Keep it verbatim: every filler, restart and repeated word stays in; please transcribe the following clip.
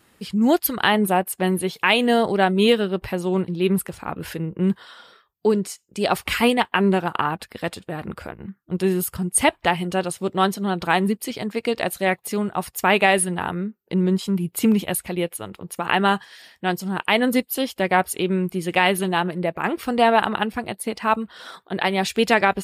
nur zum Einsatz, wenn sich eine oder mehrere Personen in Lebensgefahr befinden und die auf keine andere Art gerettet werden können. Und dieses Konzept dahinter, das wurde neunzehnhundertdreiundsiebzig entwickelt als Reaktion auf zwei Geiselnahmen in München, die ziemlich eskaliert sind. Und zwar einmal neunzehnhunderteinundsiebzig, da gab es eben diese Geiselnahme in der Bank, von der wir am Anfang erzählt haben. Und ein Jahr später gab es